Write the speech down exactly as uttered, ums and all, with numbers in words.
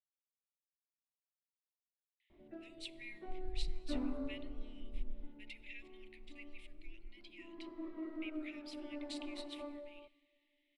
Those rare persons who have been in love, and who have not completely forgotten it yet, may perhaps find excuses for me.